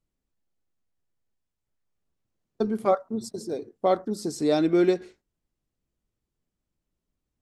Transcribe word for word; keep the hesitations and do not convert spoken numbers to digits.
Tabii farklı bir sese, farklı bir sese. Yani böyle